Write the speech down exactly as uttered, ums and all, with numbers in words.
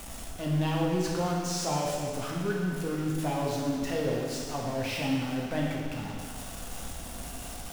And now he's gone south with one hundred thirty thousand taels of our Shanghai bank account.